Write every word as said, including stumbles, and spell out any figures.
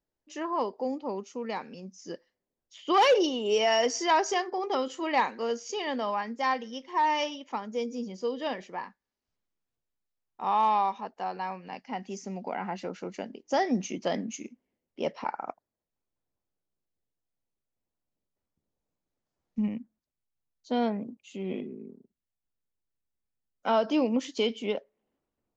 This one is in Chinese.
之后公投出两名子，所以是要先公投出两个信任的玩家离开房间进行搜证是吧？哦，好的，来我们来看第四幕，果然还是有搜证的证据，证据，别跑。嗯，证据。呃，第五幕是结局。